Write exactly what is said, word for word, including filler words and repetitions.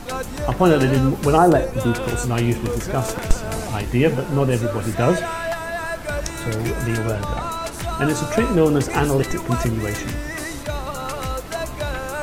I point out that in, when I let do courses, I usually discuss this idea, but not everybody does, so be aware of that. And it's a trick known as analytic continuation.